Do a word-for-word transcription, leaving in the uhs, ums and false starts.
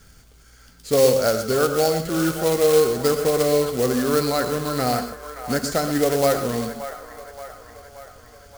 So as they're going through your photos, their photos, whether you're in Lightroom or not, next time you go to Lightroom,